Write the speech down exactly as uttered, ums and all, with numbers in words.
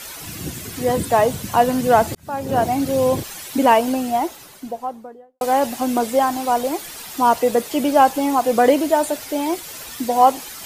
Yes guys, आज हम Jurassic park जा रहे हैं जो भिलाई में ही है। बहुत बढ़िया जगह है, बहुत मज़े आने वाले हैं। वहाँ पे बच्चे भी जाते हैं, वहाँ पे बड़े भी जा सकते हैं। बहुत